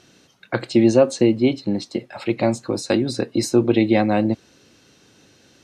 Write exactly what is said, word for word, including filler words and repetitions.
Активизация деятельности Африканского союза и субрегиональных